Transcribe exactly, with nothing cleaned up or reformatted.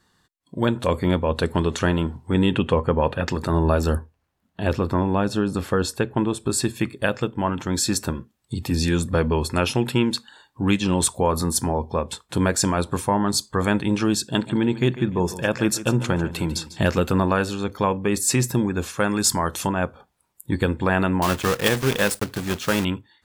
When talking about Taekwondo training, we need to talk about Athlete Analyzer. Athlete Analyzer is the first Taekwondo-specific athlete monitoring system. It is used by both national teams, regional squads and small clubs to maximize performance, prevent injuries and communicate with both athletes and trainer teams. Athlete Analyzer is a cloud-based system with a friendly smartphone app. You can plan and monitor every aspect of your training